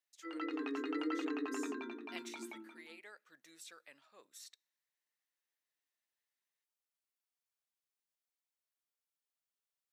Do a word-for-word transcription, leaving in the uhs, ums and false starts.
to her poetry workshops. And she's the creator, producer, and host